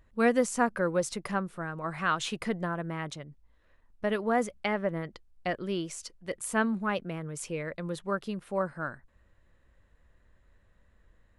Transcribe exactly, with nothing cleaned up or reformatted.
Where the succor was to come from or how she could not imagine, but it was evident, at least, that some white man was here and was working for her.